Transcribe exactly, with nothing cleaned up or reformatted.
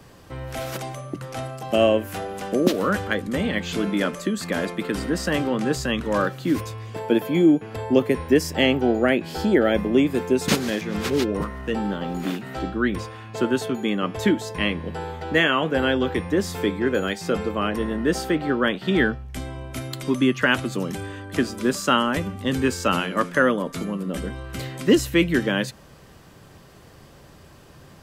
of, or it may actually be obtuse, guys, because this angle and this angle are acute. But if you look at this angle right here, I believe that this would measure more than ninety degrees. So this would be an obtuse angle. Now, then I look at this figure that I subdivided, and this figure right here would be a trapezoid, because this side and this side are parallel to one another. This figure, guys,